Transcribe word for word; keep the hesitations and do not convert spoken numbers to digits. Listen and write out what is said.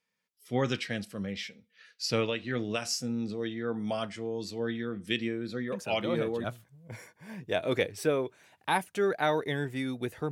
for the transformation. So like your lessons or your modules or your videos or your so. audio. Go ahead, or Jeff. Yeah. Okay. So after our interview with her